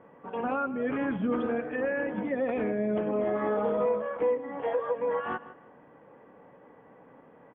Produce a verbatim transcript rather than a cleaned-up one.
Μυρίζουνε Αιγαίο.